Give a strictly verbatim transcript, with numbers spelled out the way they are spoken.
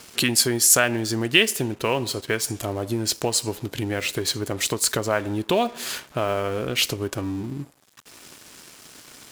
какими-нибудь своими социальными взаимодействиями, то, ну, соответственно, там один из способов, например, что если вы там что-то сказали не то, что вы там